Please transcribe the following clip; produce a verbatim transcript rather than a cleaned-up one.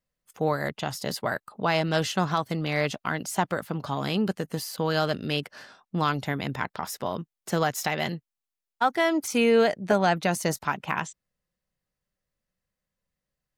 for justice work, why emotional health and marriage aren't separate from calling, but that the soil that make long-term impact possible. So let's dive in. Welcome to the Love Justice Podcast.